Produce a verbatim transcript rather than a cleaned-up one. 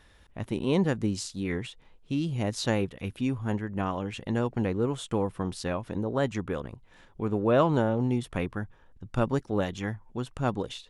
At the end of these years, he had saved a few hundred dollars and opened a little store for himself in the Ledger Building, where the well-known newspaper, the Public Ledger, was published.